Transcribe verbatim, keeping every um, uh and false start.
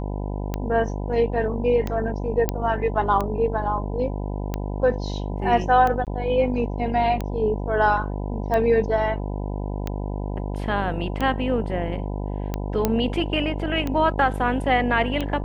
बस वही करूंगी, ये दोनों चीजें तो मैं अभी बनाऊंगी बनाऊंगी। कुछ जी। ऐसा और बताइए मीठे में कि थोड़ा मीठा भी हो जाए। अच्छा, मीठा भी हो जाए तो मीठे के लिए चलो एक बहुत आसान सा है, नारियल का